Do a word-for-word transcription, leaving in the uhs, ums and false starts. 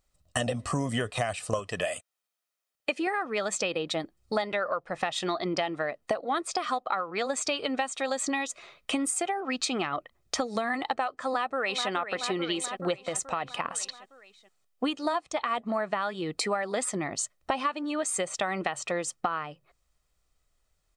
and improve your cash flow today. If you're a real estate agent, lender, or professional in Denver that wants to help our real estate investor listeners, consider reaching out to learn about collaboration opportunities with this podcast. We'd love to add more value to our listeners by having you assist our investors by